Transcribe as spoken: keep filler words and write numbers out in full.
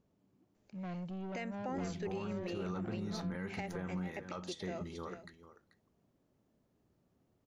Tempon Studi may or may not have an epithetial stem.